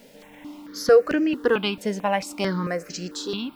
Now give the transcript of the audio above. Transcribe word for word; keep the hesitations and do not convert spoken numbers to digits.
Soukromý prodejce z Valašského Meziříčí